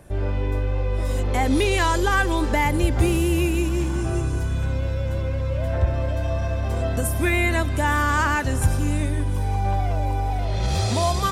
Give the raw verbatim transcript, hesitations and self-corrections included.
Ẹ̀mí Ọlọ́run bẹ níbí. The Spirit of God is here.